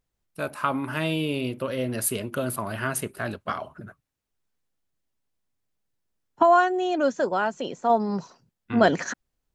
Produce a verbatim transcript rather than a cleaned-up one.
จะทำให้ตัวเองเนี่ยเสียงเกินสองร้อยห้าสิบได้หรือเปล่าเพราะว่านี่รู้สึกว่าสีส้มอืมเหมือน